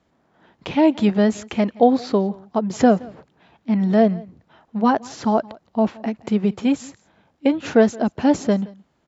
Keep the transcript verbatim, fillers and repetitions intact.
Caregivers can also observe and learn what sort of activities interest a person